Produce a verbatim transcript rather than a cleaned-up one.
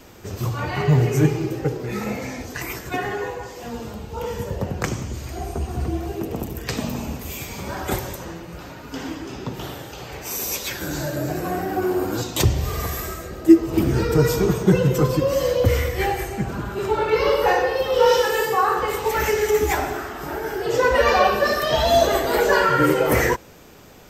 뭐지?